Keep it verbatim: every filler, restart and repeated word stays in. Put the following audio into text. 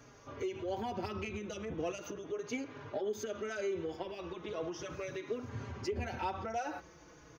এই মহাভাগ্যে কিন্তু আমি বলা শুরু করেছি। অবশ্যই আপনারা এই মহাভাগ্যটি অবশ্যই আপনারা দেখুন, যেখানে আপনারা